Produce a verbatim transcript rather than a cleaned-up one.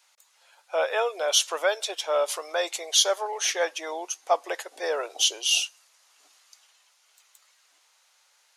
Her illness prevented her from making several scheduled public appearances.